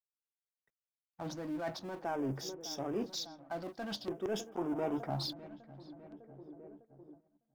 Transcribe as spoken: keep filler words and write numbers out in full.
Els derivats metàl·lics sòlids adopten estructures polimèriques.